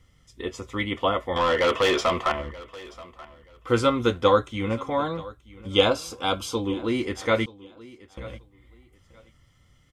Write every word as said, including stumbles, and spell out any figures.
It's a three D platformer. I gotta play it sometime. Prism the Dark Unicorn? Yes, absolutely. It's got a...